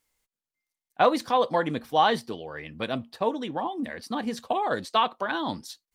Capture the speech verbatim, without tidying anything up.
I always call it Marty McFly's DeLorean, but I'm totally wrong there. It's not his car. It's Doc Brown's.